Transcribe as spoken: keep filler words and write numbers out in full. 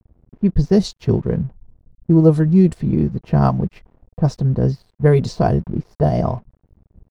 If you possess children, he will have renewed for you the charm which custom does very decidedly stale.